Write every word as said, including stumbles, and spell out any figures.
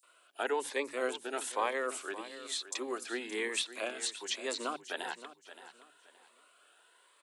I don't think there has been a fire for these two or three years past which he has not been at.